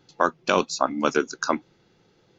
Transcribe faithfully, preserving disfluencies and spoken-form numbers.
sparked doubts on whether the company